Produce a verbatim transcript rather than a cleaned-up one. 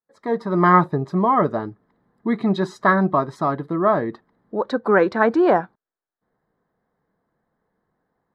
Let's go to the marathon tomorrow then. We can just stand by the side of the road. What a great idea!